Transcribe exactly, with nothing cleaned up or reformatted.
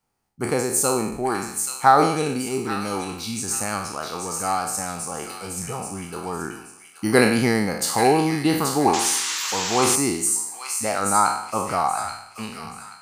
Because it's so important. How are you going to be able to know what Jesus sounds like or what God sounds like if you don't read the word? You're going to be hearing a totally different voice or voices that are not of God. Mm-mm.